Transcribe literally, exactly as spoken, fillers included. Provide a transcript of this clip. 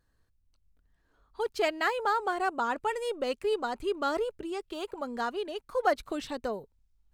હું ચેન્નાઈમાં મારા બાળપણની બેકરીમાંથી મારી પ્રિય કેક મંગાવીને ખૂબ જ ખુશ હતો.